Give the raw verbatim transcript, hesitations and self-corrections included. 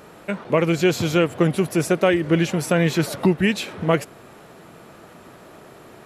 Bardzo cieszę, że w końcówce seta byliśmy w stanie się skupić.